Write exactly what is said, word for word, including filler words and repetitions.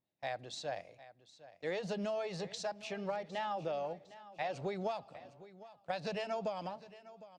have to say. There is a noise exception right now, though, as we welcome President Obama